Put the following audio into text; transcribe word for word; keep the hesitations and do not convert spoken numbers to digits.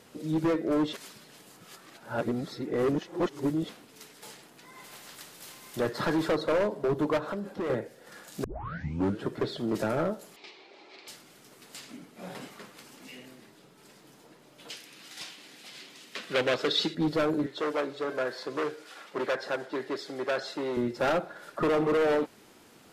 이백오십 엠씨엘 분이 네, 찾으셔서 모두가 함께 늘 좋겠습니다. 로마서 십이 장 일 절과 이 절 말씀을 우리 같이 함께 읽겠습니다. 시작. 그러므로